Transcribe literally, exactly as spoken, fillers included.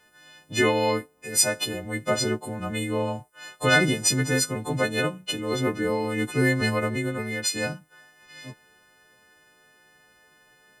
Yo o sea, que muy parcero con un amigo, con alguien, si me entiendes, con un compañero, que luego se volvió, yo creo, mi mejor amigo en la universidad.